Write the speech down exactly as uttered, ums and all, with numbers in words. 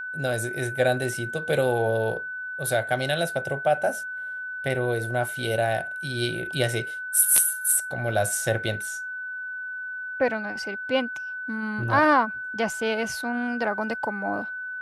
No, es, es grandecito, pero, o sea, camina en las cuatro patas, pero es una fiera y, y hace como las serpientes. Pero no es serpiente. Mm, No, ah, ya sé, es un dragón de Komodo.